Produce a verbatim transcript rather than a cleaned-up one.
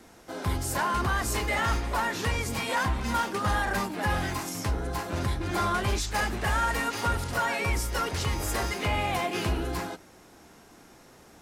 Сама себя по жизни я могла ругать, но лишь когда любовь твоей стучится в двери.